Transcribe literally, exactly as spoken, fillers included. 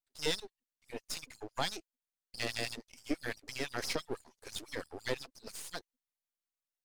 in, you're going to take a right, and you're going to be in our showroom because we are right up in the front